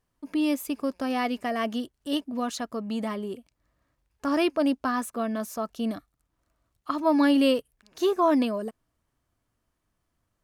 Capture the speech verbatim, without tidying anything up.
युपिएससीको तयारीका लागि एक वर्षको बिदा लिएँ तरै पनि पास गर्न सकिनँ। अब मैले के गर्ने होला?